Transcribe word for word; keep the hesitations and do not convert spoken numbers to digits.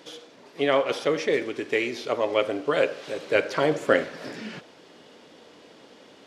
you know, associated with the days of unleavened bread, that, that time frame.